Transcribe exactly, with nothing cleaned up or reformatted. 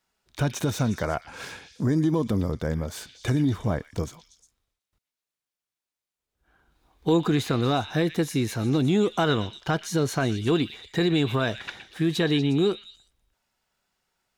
立田さんからウェンディ・モートンが歌います Tell Me Why。 どうぞ。お送りしたのは林哲司さんのニューアルバム立田さんより Tell Me Why フューチャリング